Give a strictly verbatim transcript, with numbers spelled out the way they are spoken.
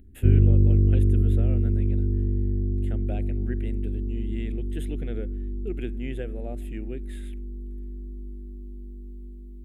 food like, like most of us are, and then they're going to come back and rip into the new year. Look, just looking at a little bit of news over the last few weeks,